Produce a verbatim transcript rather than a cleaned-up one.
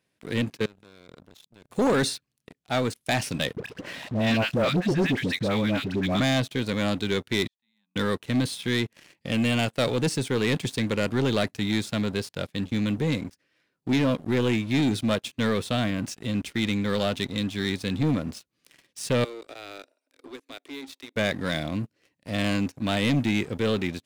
into the, the, the course, I was fascinated. And I thought, this is interesting. So I went on to do my master's. I went on to do a PhD in neurochemistry. And then I thought, well, this is really interesting, but I'd really like to use some of this stuff in human beings. We don't really use much neuroscience in treating neurologic injuries in humans. So uh, with my PhD background and my M D ability to